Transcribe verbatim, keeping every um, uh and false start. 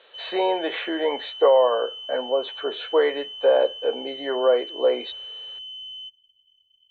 seen the shooting star and was persuaded that a meteorite lay